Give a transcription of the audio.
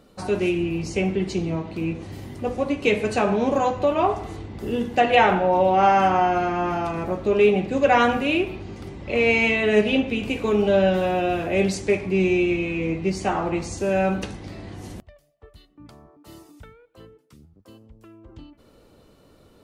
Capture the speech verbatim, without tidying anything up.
Dei semplici gnocchi, dopodiché facciamo un rotolo, tagliamo a rotolini più grandi e riempiti con eh, il speck di, di sauris.